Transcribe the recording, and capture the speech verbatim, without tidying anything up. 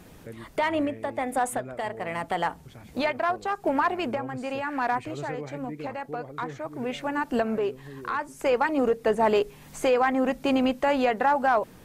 त्यानिमित्त त्यांचा सत्कार करण्यात आला। यड्रावच्या कुमार विद्या मंदिर या मराठी शाळेचे मुख्याध्यापक अशोक विश्वनाथ लंबे आज सेवानिवृत्त झाले। सेवानिवृत्तीनिमित्त यड्राव गाव